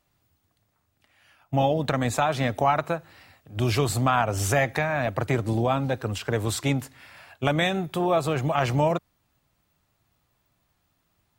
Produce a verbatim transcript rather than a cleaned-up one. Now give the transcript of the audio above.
Uma outra mensagem, a quarta, do Josemar Zeca, a partir de Luanda, que nos escreve o seguinte: lamento as, as mortes